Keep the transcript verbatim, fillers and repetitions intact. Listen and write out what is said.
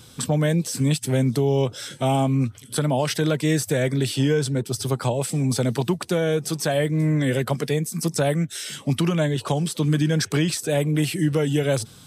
Moment, nicht? Wenn du ähm, zu einem Aussteller gehst, der eigentlich hier ist, um etwas zu verkaufen, um seine Produkte zu zeigen, ihre Kompetenzen zu zeigen und du dann eigentlich kommst und mit ihnen sprichst eigentlich über ihre